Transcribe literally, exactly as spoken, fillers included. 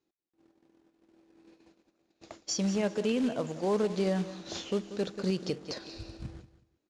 Семья Грин в городе Суперкрикет.